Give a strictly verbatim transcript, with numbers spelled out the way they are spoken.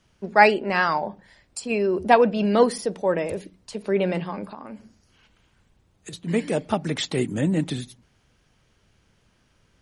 right now to that would be most supportive to freedom in Hong Kong? Is to make a public statement and to